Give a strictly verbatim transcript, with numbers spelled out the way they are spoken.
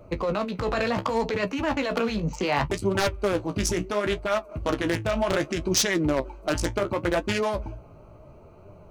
económico para las cooperativas de la provincia. Es un acto de justicia histórica porque le estamos restituyendo al sector cooperativo